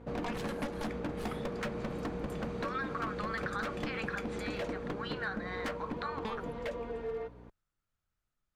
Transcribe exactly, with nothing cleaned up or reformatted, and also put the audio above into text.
너는 그럼 너네 가족끼리 같이 이제 모이면은 어떤 거를